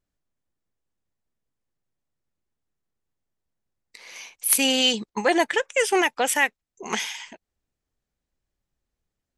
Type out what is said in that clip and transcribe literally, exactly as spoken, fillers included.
Sí, bueno, creo que es una cosa